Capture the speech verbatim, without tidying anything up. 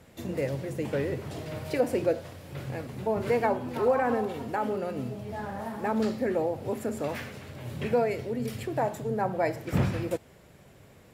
준대요. 그래서 이걸 찍어서 이거 뭐 내가 원하는 나무는 나무는 별로 없어서 이거 우리 집 키우다 죽은 나무가 있어서 이거